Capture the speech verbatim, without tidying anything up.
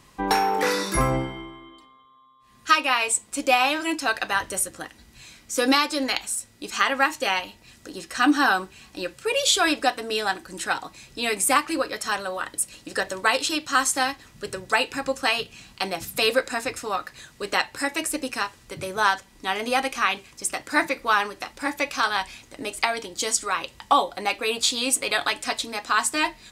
Hi guys, today we're going to talk about discipline. So imagine this, you've had a rough day, but you've come home and you're pretty sure you've got the meal under control. You know exactly what your toddler wants. You've got the right shaped pasta with the right purple plate and their favorite perfect fork with that perfect sippy cup that they love, not any other kind, just that perfect one with that perfect color that makes everything just right. Oh, and that grated cheese, they don't like touching their pasta?